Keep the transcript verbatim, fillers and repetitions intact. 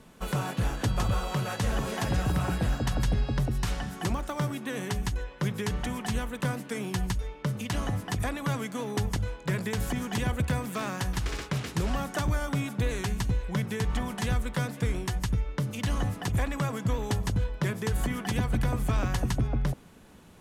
No matter where we dey, we dey do the African thing. Anywhere we go, then they feel the African vibe. No matter where we dey, we dey do the African thing. Anywhere we go, then they feel the African vibe.